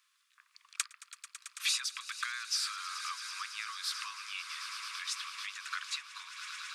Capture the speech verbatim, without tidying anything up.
Все спотыкаются об манеру исполнения. То есть вот видят картинку,